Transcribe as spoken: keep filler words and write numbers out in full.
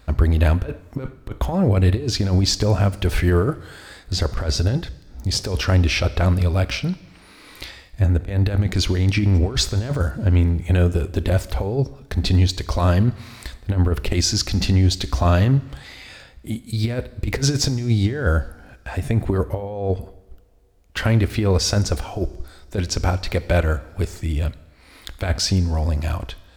not bring you down, but, but, but calling what it is. You know, we still have De Fuhrer as our president. He's still trying to shut down the election. And the pandemic is raging worse than ever. I mean, you know, the, the death toll continues to climb. The number of cases continues to climb. Yet, because it's a new year, I think we're all trying to feel a sense of hope that it's about to get better with the uh, vaccine rolling out.